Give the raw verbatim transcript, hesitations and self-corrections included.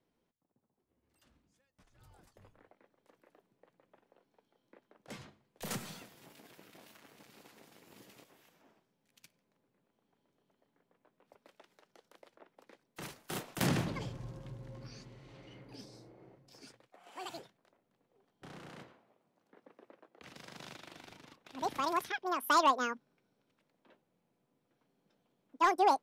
Are they fighting? What's happening outside right now? Don't do it.